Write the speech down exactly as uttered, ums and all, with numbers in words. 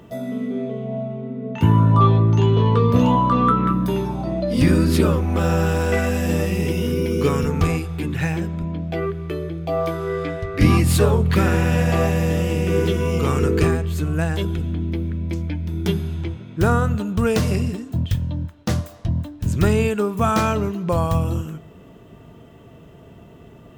Use your mind, gonna make it happen. Be so kind, gonna catch the lightning. London Bridge is made of iron bars.